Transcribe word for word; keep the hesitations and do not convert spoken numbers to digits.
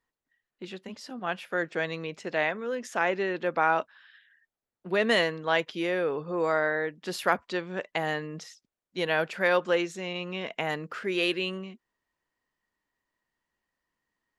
Asia, thanks so much for joining me today. I'm really excited about women like you who are disruptive and, you know, trailblazing and creating